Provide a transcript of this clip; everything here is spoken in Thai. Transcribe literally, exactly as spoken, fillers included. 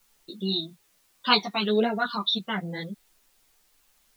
ดีใครจะไปรู้ล่ะว่าเขาคิดแบบนั้น